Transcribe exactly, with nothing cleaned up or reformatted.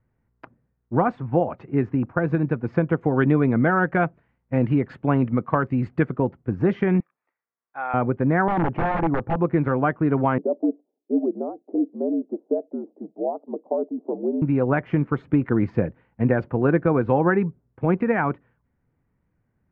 Russ Vought is the president of the Center for Renewing America, and he explained McCarthy's difficult position. Uh, with the narrow majority Republicans are likely to wind up with, it would not take many defectors to block McCarthy from winning the election for Speaker, he said. And as Politico has already pointed out,